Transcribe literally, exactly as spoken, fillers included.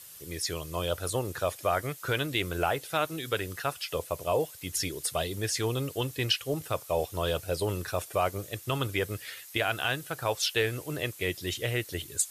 Emissionen neuer Personenkraftwagen können dem Leitfaden über den Kraftstoffverbrauch, die C O zwei Emissionen und den Stromverbrauch neuer Personenkraftwagen entnommen werden, der an allen Verkaufsstellen unentgeltlich erhältlich ist.